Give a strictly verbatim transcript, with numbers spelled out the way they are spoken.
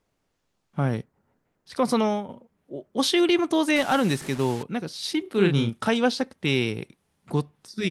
はい。しかもその、お押し売りも当然あるんですけど、なんかシンプルにうんうん。会話したくて、ごっつい